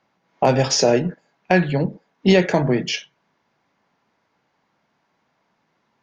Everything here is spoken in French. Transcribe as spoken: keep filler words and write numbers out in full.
À Versailles, à Lyon et à Cambridge.